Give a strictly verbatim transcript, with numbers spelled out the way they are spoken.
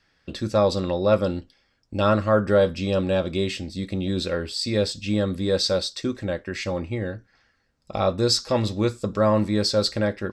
In two thousand eleven, non-hard drive G M navigations, you can use our C S G M V S S two connector shown here. Uh, this comes with the Brown V S S connector.